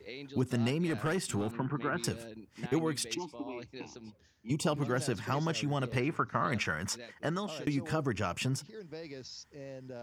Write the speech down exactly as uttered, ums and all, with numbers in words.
with the Name Your Price tool from Progressive. It works just the way it sounds. You tell Progressive how much you want to pay for car insurance, and they'll show you coverage options